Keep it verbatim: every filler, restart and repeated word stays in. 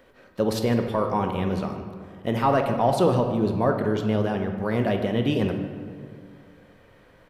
that will stand apart on Amazon, and how that can also help you as marketers nail down your brand identity and the